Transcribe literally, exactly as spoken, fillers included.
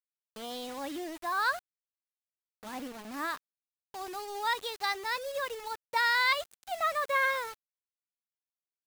礼を言うぞ。我はな、このお揚げが何よりも大好きなのだ。